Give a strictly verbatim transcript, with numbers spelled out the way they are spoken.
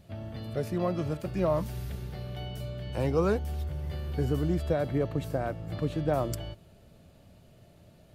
First thing you want to do is lift up the arm, angle it. There's a release tab here, push tab, push it down.